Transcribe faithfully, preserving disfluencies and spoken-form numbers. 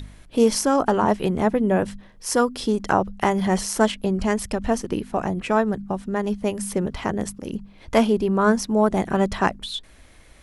He is so alive in every nerve, so keyed up, and has such intense capacity for enjoyment of many things simultaneously, that he demands more than other types.